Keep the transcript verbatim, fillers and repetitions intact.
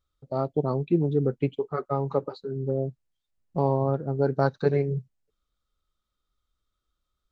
बता तो रहा हूँ कि मुझे बट्टी चोखा गाँव का पसंद है। और अगर बात करें,